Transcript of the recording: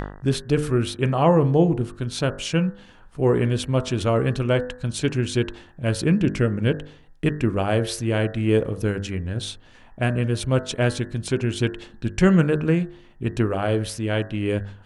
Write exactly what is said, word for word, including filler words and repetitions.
This differs in our mode of conception, for inasmuch as our intellect considers it as indeterminate, it derives the idea of their genus, and inasmuch as it considers it determinately, it derives the idea